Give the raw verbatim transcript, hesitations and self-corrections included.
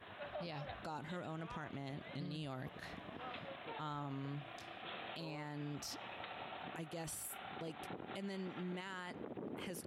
Yeah. Got her own apartment in mm-hmm. New York. Um, and I guess like, and then Matt has